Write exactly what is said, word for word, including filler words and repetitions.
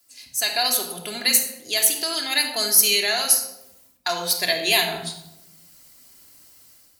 sacados sus costumbres y así todo no eran considerados australianos.